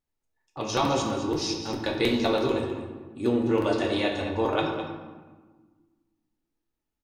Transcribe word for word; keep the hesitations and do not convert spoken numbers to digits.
Els homes madurs amb capell de la dura i un proletariat en gorra